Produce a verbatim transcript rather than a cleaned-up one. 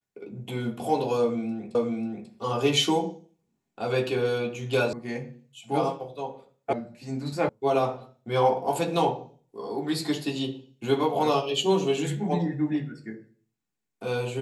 de prendre euh, euh, un réchaud avec euh, du gaz. Ok. Super Pour important. cuisiner tout ça. Voilà. Mais en, en fait, non. Oublie ce que je t'ai dit. Je vais pas prendre un réchaud, je vais juste prendre. J'oublie, j'oublie parce que. Euh, je